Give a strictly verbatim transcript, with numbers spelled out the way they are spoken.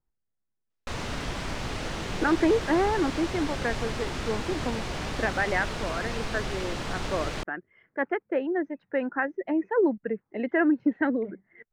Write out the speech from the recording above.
Não tem, é, não tem tempo pra fazer, tipo, não tem como trabalhar fora e fazer a foto, sabe? Até tem, mas é tipo, é em quase, é insalubre, é literalmente insalubre.